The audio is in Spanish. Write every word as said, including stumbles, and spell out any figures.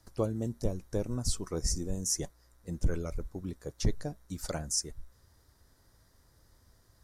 Actualmente alterna su residencia entre la República Checa y Francia.